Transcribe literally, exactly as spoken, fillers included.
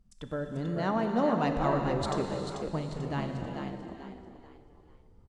Mister Bergman, now I know where my power goes to, pointing to the dynamo.